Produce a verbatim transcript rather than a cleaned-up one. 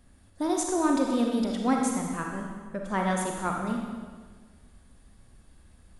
Let us go on to Viamede at once, then, Papa, replied Elsie promptly.